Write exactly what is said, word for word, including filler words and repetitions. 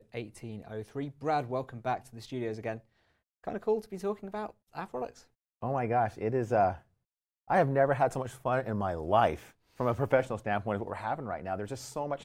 eighteen oh three. Brad, welcome back to the studios again. Kind of cool to be talking about our products. Oh my gosh, it is, uh, I have never had so much fun in my life from a professional standpoint of what we're having right now. There's just so much